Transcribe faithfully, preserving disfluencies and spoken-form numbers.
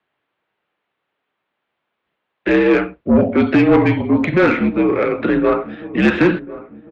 É, eu tenho um amigo meu que me ajuda a treinar. Ele é sempre